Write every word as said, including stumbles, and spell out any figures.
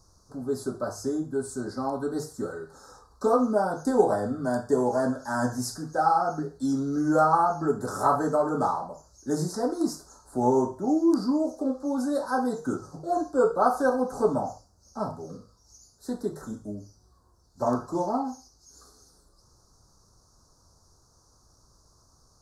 pouvait se passer de ce genre de bestiole. Comme un théorème, un théorème indiscutable, immuable, gravé dans le marbre. Les islamistes, faut toujours composer avec eux. On ne peut pas faire autrement. Ah bon? C'est écrit où? Dans le Coran?